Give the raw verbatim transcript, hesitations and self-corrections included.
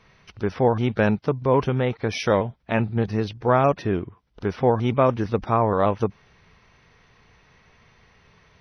before he bent the bow to make a show, and knit his brow too, before he bowed to the power of the